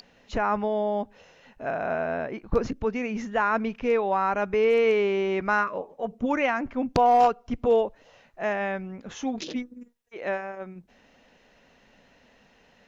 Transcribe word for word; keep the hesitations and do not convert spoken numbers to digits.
diciamo, eh, si può dire islamiche o arabe, ma oppure anche un po' tipo ehm, sufi, ehm,